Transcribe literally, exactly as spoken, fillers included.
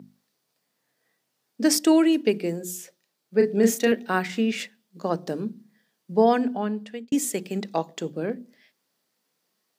The story begins with Mister Ashish Gautam, born on twenty-second October